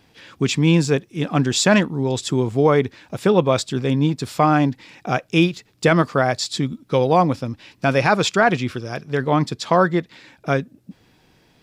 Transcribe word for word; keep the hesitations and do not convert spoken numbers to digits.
which means that under Senate rules, to avoid a filibuster, they need to find uh, eight Democrats to go along with them. Now, they have a strategy for that. They're going to target uh,